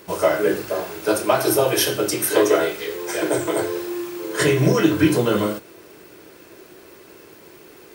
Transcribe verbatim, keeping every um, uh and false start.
elkaar. Dat maakt het wel weer sympathiek voor elkaar. Ja. Geen moeilijk Beatle-nummer.